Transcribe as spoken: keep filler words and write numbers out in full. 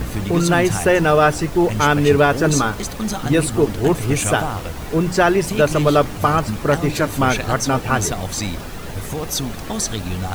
उन्नाइस सय नवासी को आम निर्वाचनमा यसको भोट हिस्सा उन्चालिस दशमलव पाँच प्रतिशतमा घट्न थाल्यो।